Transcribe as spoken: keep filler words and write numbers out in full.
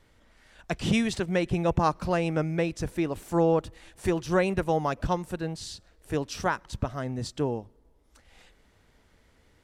Accused of making up our claim and made to feel a fraud, feel drained of all my confidence, feel trapped behind this door.